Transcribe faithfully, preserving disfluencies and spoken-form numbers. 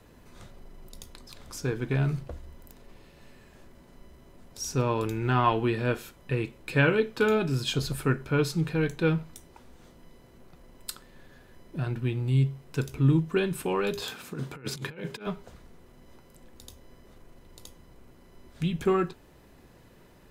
Save again. So now we have a character. This is just a third person character. And we need the blueprint for it, third person character. Viewport.